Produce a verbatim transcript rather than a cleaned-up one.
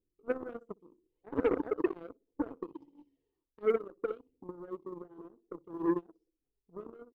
I want to thank Maria Durana for joining us. Women